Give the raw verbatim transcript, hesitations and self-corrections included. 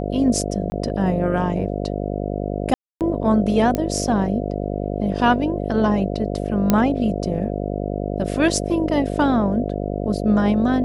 instant I arrived. Coming on the other side, and having alighted from my litter, the first thing I found was my money.